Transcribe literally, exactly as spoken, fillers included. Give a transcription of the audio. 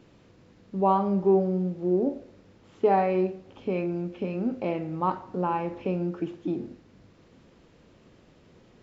Wang Gungwu Seah Kian Peng and Mak Lai Peng Christine